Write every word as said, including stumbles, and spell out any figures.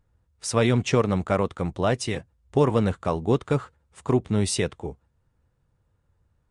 В своем черном коротком платье, порванных колготках, в крупную сетку.